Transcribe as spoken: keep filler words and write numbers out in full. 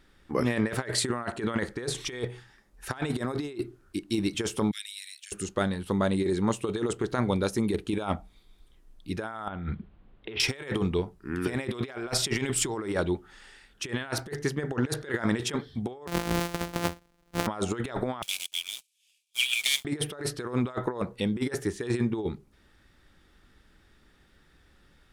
Ναι, έφαγε ξύλο αρκετών εχθές και φάνηκε ότι και στον πανηγυρισμό στο τέλος που ήταν κοντά στην κερκίδα ήταν εσχέρετον το. Φαίνεται ότι αλλάζει και η ψυχολογία του. Και είναι ένας παίκτης με πολλές περγαμινές και μπορώ να μας δω και ακόμα. Μπήκε στο αριστερό του άκρο, μπήκε στη θέση του